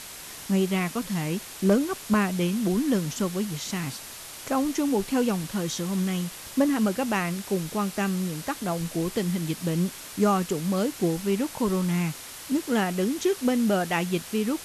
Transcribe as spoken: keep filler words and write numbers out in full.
Ngoài ra có thể lớn gấp ba đến bốn lần so với dịch SARS. Trong chuyên mục Theo dòng thời sự hôm nay, Minh Hà mời các bạn cùng quan tâm những tác động của tình hình dịch bệnh do chủng mới của virus corona, nhất là đứng trước bên bờ đại dịch virus